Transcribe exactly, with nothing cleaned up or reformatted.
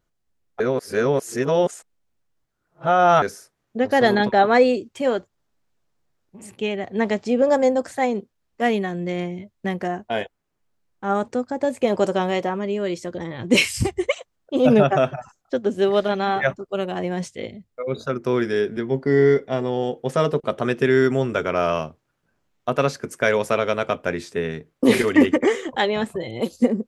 だからなんかあまり手をつけら、なんか自分がめんどくさいがりなんで、なんか、はい、後片付けのこと考えるとあまり料理したくないなっていうのが、ちょっとズボラなところがありまして。おっしゃる通りで、で、僕、あの、お皿とか貯めてるもんだから、新しく使えるお皿がなかったりして、料理できありますね。